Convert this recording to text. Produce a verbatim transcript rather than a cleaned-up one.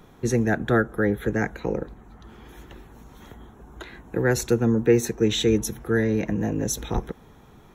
using that dark gray for that color. The rest of them are basically shades of gray and then this pop